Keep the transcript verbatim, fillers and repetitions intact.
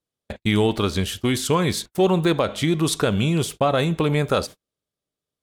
e outras instituições, foram debatidos caminhos para a implementação